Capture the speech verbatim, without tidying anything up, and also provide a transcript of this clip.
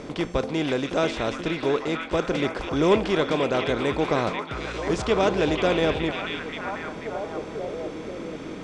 उनकी पत्नी ललिता शास्त्री को एक पत्र लिख लोन की रकम अदा करने को कहा। इसके बाद ललिता ने अपनी